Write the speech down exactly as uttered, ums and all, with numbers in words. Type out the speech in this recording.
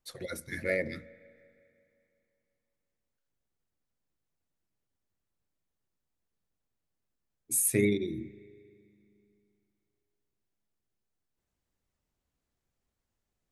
Sur las terrenas. Sí,